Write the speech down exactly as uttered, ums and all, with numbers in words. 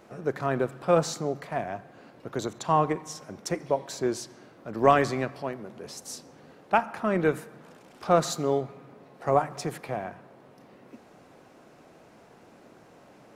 the kind of personal care because of targets and tick boxes and rising appointment lists. That kind of personal, proactive care